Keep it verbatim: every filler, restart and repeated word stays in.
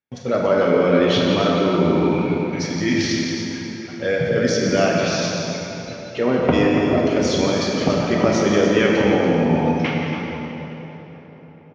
Um trabalho agora aí chamado, como se diz? É, Felicidades, que é um E P, quatro canções, que eu faço- que parceria minha com